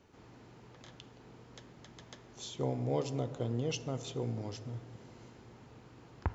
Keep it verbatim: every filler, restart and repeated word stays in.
все можно конечно все можно